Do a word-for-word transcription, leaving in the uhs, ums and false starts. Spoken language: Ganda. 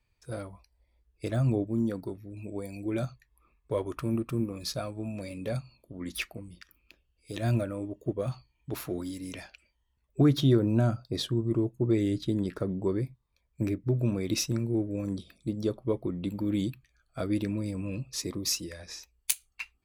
ssaawa era ng'obunnyogovu bw'engula bwa butundutundu nsanvu mu mwenda ku buli kikumi era nga n'obukuba bufuuyirira. Wiiki yonna esuubirwa okuba ey'ekyennyikaggobe ng'ebbugumu erisinga obungi lijja kuba ku diguli abiri mu emu Celsius.